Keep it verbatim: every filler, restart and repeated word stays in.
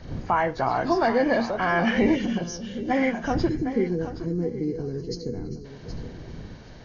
five dogs. Oh my goodness. Um, yes. And we've come to the conclusion that I might be allergic to them.